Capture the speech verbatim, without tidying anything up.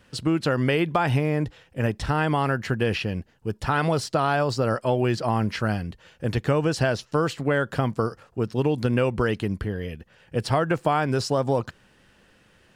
boots are made by hand in a time-honored tradition with timeless styles that are always on trend. And Tecovas has first wear comfort with little to no break-in period. It's hard to find this level of